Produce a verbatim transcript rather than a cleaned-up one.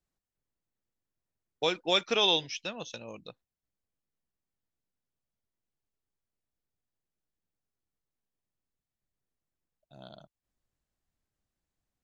Gol, gol kralı olmuş değil mi o sene orada? Ha.